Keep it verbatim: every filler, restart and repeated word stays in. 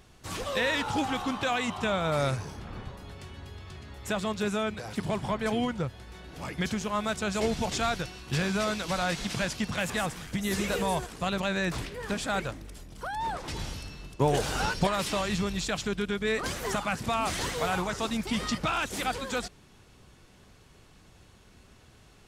Et il trouve le counter hit. Euh... Sergent Jason qui prend le premier round. Mais toujours un match à zéro pour Chad. Jason, voilà, qui presse, qui presse, Garce, fini évidemment par le brevet de Chad. Bon, pour l'instant, il joue, il cherche le deux deux B, ça passe pas. Voilà, le white standing kick qui passe, qui rate le just.